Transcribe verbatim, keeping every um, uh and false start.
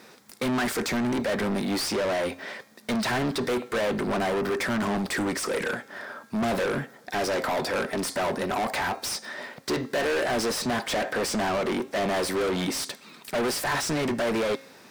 In my fraternity bedroom at U C L A, in time to bake bread when I would return home two weeks later. Mother, as I called her and spelled in all caps, did better as a Snapchat personality than as real yeast. I was fascinated by the idea